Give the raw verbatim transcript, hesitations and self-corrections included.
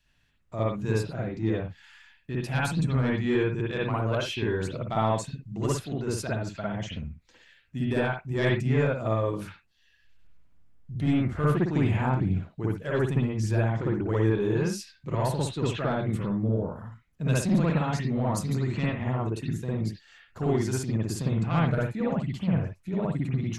of this idea. It taps into an idea that Ed Mylett shares about blissful dissatisfaction. The, the idea of being perfectly happy with everything exactly the way that it is, but also still striving for more. And that seems like an oxymoron. It seems like you can't have the two things coexisting at the same time, but I feel like you can. I feel like you can be